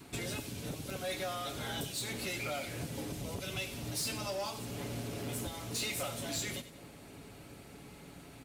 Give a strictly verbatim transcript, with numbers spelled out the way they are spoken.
We're going to make a uh, zookeeper. We're going to make a similar one, cheaper.